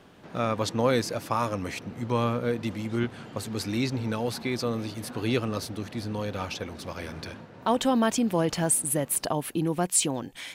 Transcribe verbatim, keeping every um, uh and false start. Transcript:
äh, was Neues erfahren möchten über äh, die Bibel, was übers Lesen hinausgeht, sondern sich inspirieren lassen durch diese neue Darstellungsvariante. Autor Martin Wolters setzt auf Innovation.